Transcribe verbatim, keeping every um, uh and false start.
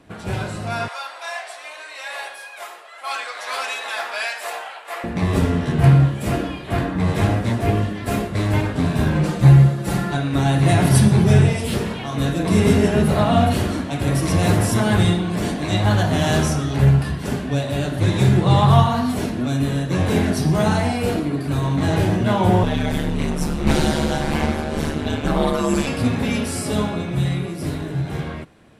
Just haven't met you yet. Probably got joined in that bed. I might have to wait. I'll never give up. I guess it's half the timing and the other half's the luck. Wherever you are, whenever it's right, you come out of nowhere into my life. And all that we can be so amazing.